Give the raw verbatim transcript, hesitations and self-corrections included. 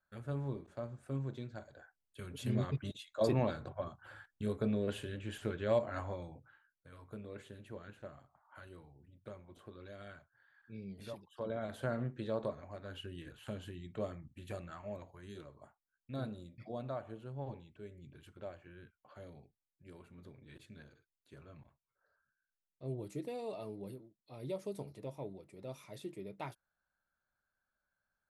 能丰富丰丰富精彩的，就起码比起高中来的话，你有更多的时间去社交，然后有更多的时间去玩耍，还有一段不错的恋爱。嗯，一段不是的，是的。错恋爱虽然比较短的话，但是也算是一段比较难忘的回忆了吧？那嗯。你读完大学之后，你对你的这个大学还有有什么总结性的结论吗？呃，我觉得，呃，我呃要说总结的话，我觉得还是觉得大。